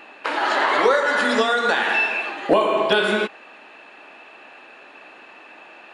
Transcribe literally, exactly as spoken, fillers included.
Where did you learn that? What doesn't